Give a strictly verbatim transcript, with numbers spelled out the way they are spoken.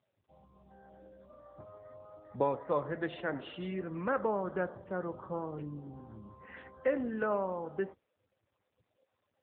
با صاحب شمشیر مبادت سر و کاری الا به